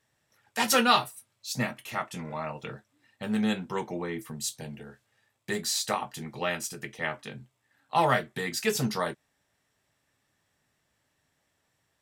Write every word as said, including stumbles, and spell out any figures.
"That's enough!" snapped Captain Wilder, and the men broke away from Spender. Biggs stopped and glanced at the captain. "All right, Biggs, get some dry